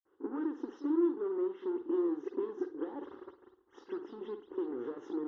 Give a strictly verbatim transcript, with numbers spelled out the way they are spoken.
What a sustainable nation is, is that strategic investment